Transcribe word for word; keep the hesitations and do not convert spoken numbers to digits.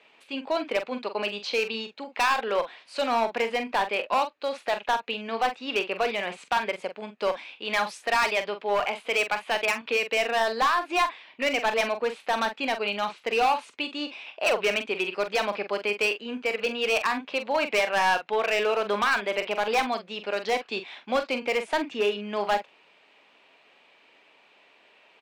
Questi incontri, appunto, come dicevi tu Carlo, sono presentate otto startup innovative che vogliono espandersi appunto in Australia dopo essere passate anche per l'Asia. Noi ne parliamo questa mattina con i nostri ospiti e ovviamente vi ricordiamo che potete intervenire anche voi per porre loro domande, perché parliamo di progetti molto interessanti e innovativi.